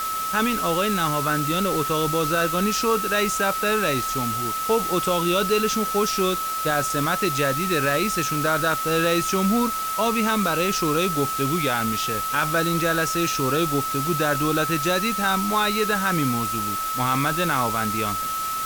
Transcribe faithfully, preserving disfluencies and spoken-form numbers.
همین آقای نهاوندیان اتاق بازرگانی شد رئیس دفتر رئیس جمهور. خب اتاقی‌ها دلشون خوش شد که از سمت جدید رئیسشون در دفتر رئیس جمهور آبی هم برای شورای گفتگو گرم میشه. اولین جلسه شورای گفتگو در دولت جدید هم مؤید همین موضوع بود. محمد نهاوندیان.